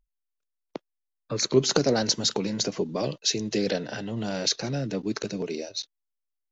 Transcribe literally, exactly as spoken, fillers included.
Els clubs catalans masculins de futbol s'integren en una escala de vuit categories.